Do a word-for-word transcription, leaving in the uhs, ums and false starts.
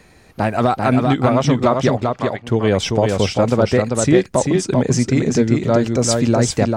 Nein, aber Nein, an aber eine Überraschung glaubt ja auch, glaubt ja auch Victorias Sportvorstand, aber der erzählt bei uns im S I D-Interview gleich, dass vielleicht der